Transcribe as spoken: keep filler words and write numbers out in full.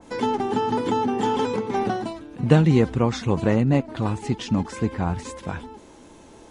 Da li je prošlo vreme klasičnog slikarstva?